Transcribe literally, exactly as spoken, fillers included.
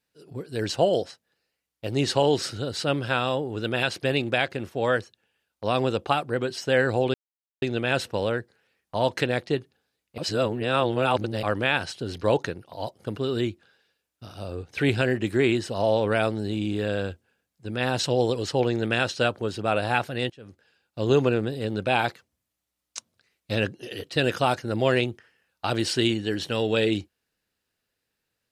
there's holes. And these holes uh, somehow, with the mast bending back and forth, along with the pot rivets there holding the mast puller, all connected. And so now our mast is broken, all completely uh, three hundred degrees all around the uh, the mast hole that was holding the mast up was about a half an inch of aluminum in the back. And at ten o'clock in the morning, obviously there's no way